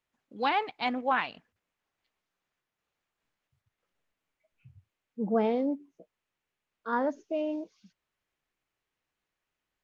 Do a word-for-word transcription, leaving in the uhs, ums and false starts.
When and why? Went asking